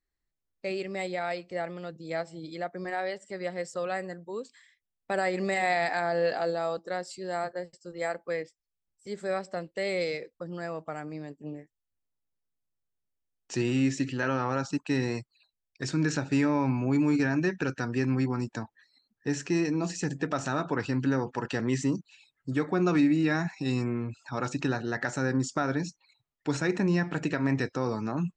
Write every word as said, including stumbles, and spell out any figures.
e irme allá y quedarme unos días. Y, y la primera vez que viajé sola en el bus para irme a, a- a la otra ciudad a estudiar, pues sí fue bastante pues nuevo para mí, ¿me entiendes? Sí, sí, claro, ahora sí que es un desafío muy, muy grande, pero también muy bonito. Es que no sé si a ti te pasaba, por ejemplo, porque a mí sí. Yo cuando vivía en, ahora sí que la, la casa de mis padres, pues ahí tenía prácticamente todo, ¿no?